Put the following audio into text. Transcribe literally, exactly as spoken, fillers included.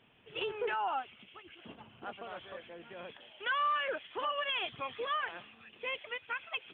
He's not! That's what I thought. No! Hold it! Look! Take him, it's not like